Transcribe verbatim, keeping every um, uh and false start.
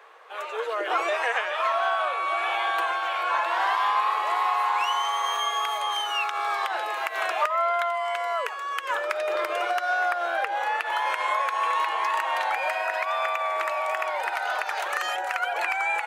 Not too worried.